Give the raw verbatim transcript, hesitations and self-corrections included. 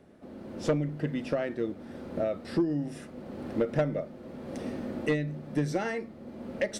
Someone could be trying to uh, prove Mpemba. In design exploration,